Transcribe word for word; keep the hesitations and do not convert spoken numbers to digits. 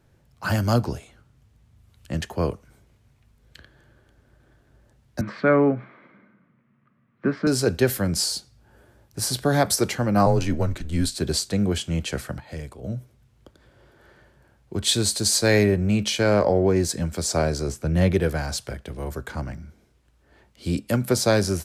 I am ugly, end quote. And so this is a difference. This is perhaps the terminology one could use to distinguish Nietzsche from Hegel, which is to say Nietzsche always emphasizes the negative aspect of overcoming. He emphasizes